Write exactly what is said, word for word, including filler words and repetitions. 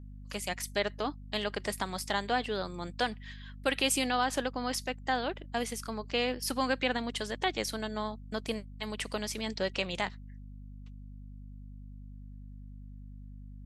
que sea experto en lo que te está mostrando ayuda un montón, porque si uno va solo como espectador, a veces como que supongo que pierde muchos detalles, uno no, no tiene mucho conocimiento de qué mirar.